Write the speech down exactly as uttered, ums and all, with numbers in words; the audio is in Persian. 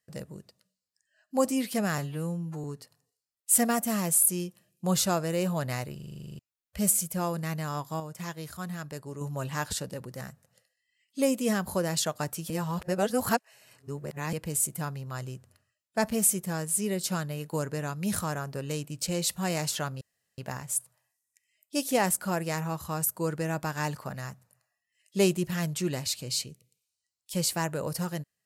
بود. مدیر که معلوم بود. سمت هستی مشاوره هنری. پسیتا و ننه آقا و تقی خان هم به گروه ملحق شده بودند. لیدی هم خودش را قاطی که ها ببرد و خب دو به رای پسیتا میمالید و پسیتا زیر چانه گربه را میخاراند و لیدی چشمهایش را میبست. یکی از کارگرها خواست گربه را بغل کند. لیدی پنجولش کشید. کشور به اتاق